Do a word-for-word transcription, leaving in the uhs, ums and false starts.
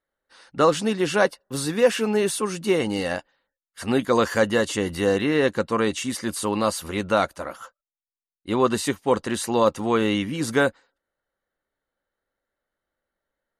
должны лежать взвешенные суждения, хныкала ходячая диарея, которая числится у нас в редакторах. Его до сих пор трясло от воя и визга,